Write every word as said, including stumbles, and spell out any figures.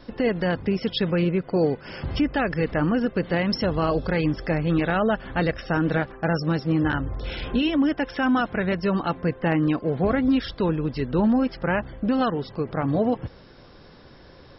Да тысячы баевікоў. Ці так гэта, мы запытаемся ва украінскага генерала Александра Размазніна. І мы таксама правядзём апытанне ў горадні, што людзі думаюць пра беларускую прамову